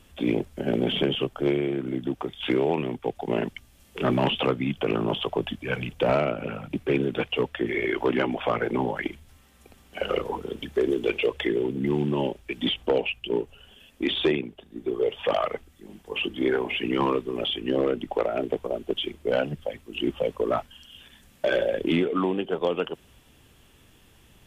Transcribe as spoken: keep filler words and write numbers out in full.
eh, nel senso che l'educazione, un po' come la nostra vita, la nostra quotidianità, eh, dipende da ciò che vogliamo fare noi, eh, dipende da ciò che ognuno è disposto e sente di dover fare. Io non posso dire a un signore ad una signora di quaranta quarantacinque anni fai così, fai colà. Eh, io l'unica cosa che